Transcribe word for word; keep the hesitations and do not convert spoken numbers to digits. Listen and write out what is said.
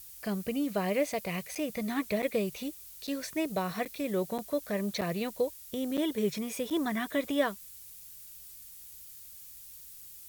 Company virus attack से इतना डर गई थी कि उसने बाहर के लोगों को कर्मचारियों को ईमेल भेजने से ही मना कर दिया।